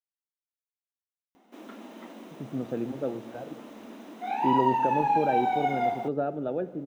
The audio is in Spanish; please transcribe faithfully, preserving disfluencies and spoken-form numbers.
Nos salimos a buscar y lo buscamos por ahí, por donde nosotros dábamos la vuelta y